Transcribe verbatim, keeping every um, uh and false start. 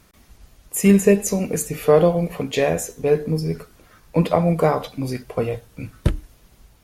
Zielsetzung ist die Förderung von Jazz-, Weltmusik- und Avantgarde-Musikprojekten.